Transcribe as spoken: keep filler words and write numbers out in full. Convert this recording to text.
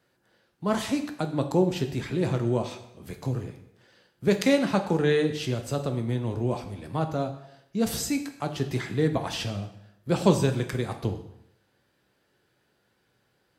מרחיק עד מקום שתכלה הרוח וקורא. וכן הקורא שיצאת ממנו רוח מלמטה, יפסיק עד שתכלה בעשה וחוזר לקריאתו.